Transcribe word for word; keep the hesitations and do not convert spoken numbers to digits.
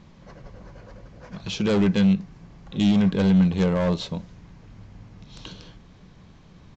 I should have written a unit element here also.